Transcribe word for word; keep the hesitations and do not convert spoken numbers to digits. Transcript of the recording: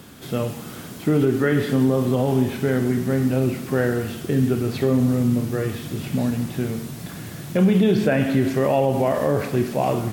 So through the grace and love of the Holy Spirit, we bring those prayers into the throne room of grace this morning too. And we do thank you for all of our earthly fathers